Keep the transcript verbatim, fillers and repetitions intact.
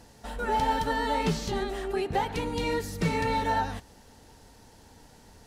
Revelation, we beckon you, Spirit of